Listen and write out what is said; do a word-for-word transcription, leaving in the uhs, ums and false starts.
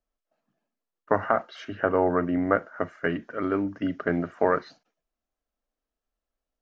Perhaps she had already met her fate a little deeper in the forest.